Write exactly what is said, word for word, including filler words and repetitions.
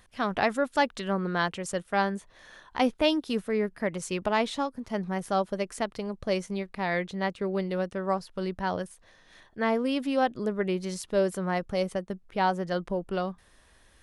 Count, I've reflected on the matter, said Franz. I thank you for your courtesy, but I shall content myself with accepting a place in your carriage and at your window at the Rospoli Palace, and I leave you at liberty to dispose of my place at the Piazza del Popolo.